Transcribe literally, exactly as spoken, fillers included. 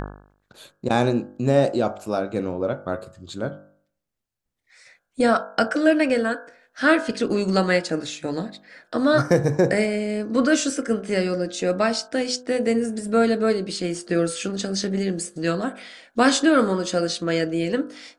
Yani ne yaptılar genel olarak marketingçiler? Ya akıllarına gelen her fikri uygulamaya çalışıyorlar. Ama eee, bu da şu sıkıntıya yol açıyor. Başta işte Deniz biz böyle böyle bir şey istiyoruz. Şunu çalışabilir misin diyorlar. Başlıyorum onu çalışmaya diyelim.